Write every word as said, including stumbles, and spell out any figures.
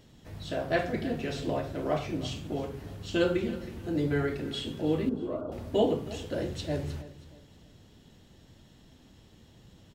South Africa, just like the Russians support Serbia and the Americans support Israel. All the states have